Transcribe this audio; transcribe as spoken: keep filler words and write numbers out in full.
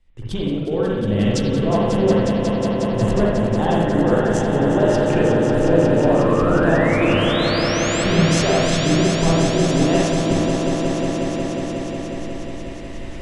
The king ordered the man to withdraw the sword, and threatened added words that were less true than the reservoir of her battlefield. He himself stood responsible to execute.